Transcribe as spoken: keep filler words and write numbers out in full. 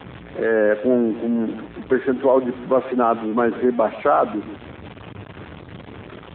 é, com, com um percentual de vacinados mais rebaixado,